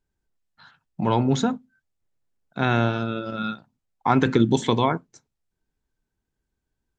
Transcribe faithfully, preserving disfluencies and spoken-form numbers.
مروان موسى. آه عندك البوصلة ضاعت.